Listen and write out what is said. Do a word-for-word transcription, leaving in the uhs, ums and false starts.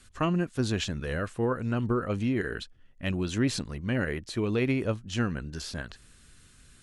prominent physician there for a number of years and was recently married to a lady of German descent.